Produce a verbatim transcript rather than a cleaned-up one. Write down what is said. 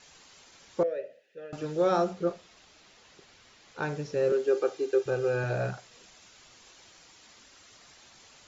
Poi non aggiungo altro, anche se ero già partito per